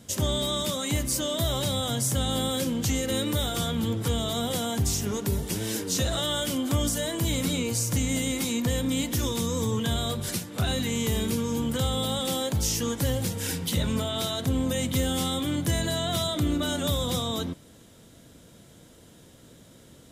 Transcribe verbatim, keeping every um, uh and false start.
چشمای تو زنجیر من قطع شده، چند روز نیستی نمیدونم، ولی انقدر شده که من بگم دلم برات